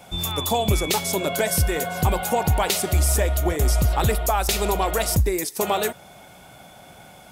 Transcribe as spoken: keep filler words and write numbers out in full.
The comas and nuts on the best day. I'm a quad bike to these segways. I lift bars even on my rest days. For my lyrics